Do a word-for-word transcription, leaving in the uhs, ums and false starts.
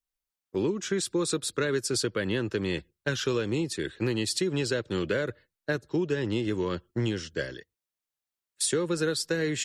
Лучший способ справиться с оппонентами — ошеломить их, нанести внезапный удар, откуда они его не ждали. Все возрастающее